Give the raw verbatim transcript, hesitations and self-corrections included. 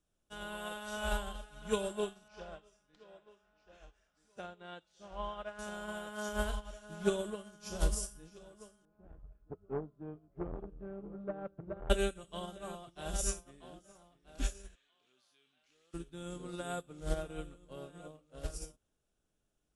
yolun çözdü, sana çare yolun çözdü. Özüm gördüm ləblərin ana əsti, özüm gördüm ləblərin ana əsti.